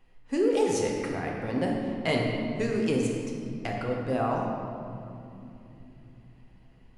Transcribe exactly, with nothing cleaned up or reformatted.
Who is it? Cried Brenda. And who is it? Echoed Belle.